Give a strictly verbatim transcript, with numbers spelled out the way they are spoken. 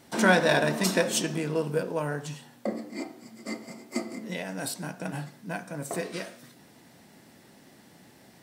Try that. I think that should be a little bit large. Yeah, that's not gonna not gonna fit yet.